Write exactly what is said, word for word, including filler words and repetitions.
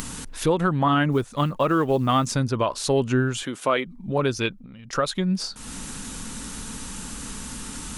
filled her mind with unutterable nonsense about soldiers who fight, what is it, Etruscans?